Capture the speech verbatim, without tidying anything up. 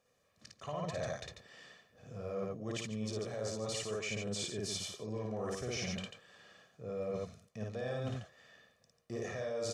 contact, uh, which means it has less friction, it's, it's a little more efficient. Uh, and then it has